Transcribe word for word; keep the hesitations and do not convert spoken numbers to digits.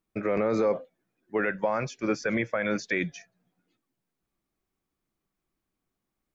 and runners-up would advance to the semi-final stage.